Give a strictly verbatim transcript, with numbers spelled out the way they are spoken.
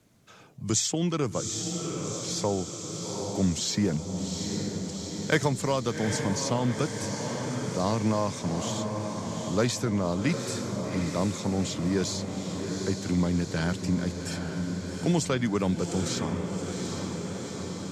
Besondere wys sal kom seën. Ek gaan vra dat ons gaan saam bid, daarna gaan ons luister na 'n lied, en dan gaan ons lees uit Romeine dertien uit. Kom ons lei die oor, dan bid ons saam.